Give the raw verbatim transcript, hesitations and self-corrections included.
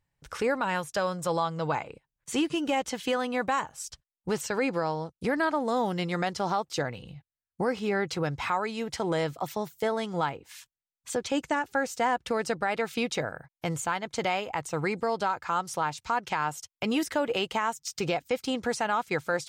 clear milestones along the way, so you can get to feeling your best. With Cerebral, you're not alone in your mental health journey. We're here to empower you to live a fulfilling life. So take that first step towards a brighter future and sign up today at Cerebral.com slash podcast and use code ACAST to get fifteen percent off your first